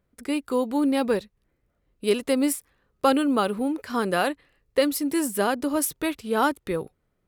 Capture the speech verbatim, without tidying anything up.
گٔیہ قوبوٗ نیبر ییٚلہ تٔمس پنن مرحوٗم خانٛدار تٔمۍ سٕنٛدس زا دۄہس پٮ۪ٹھ یاد پیوٚو۔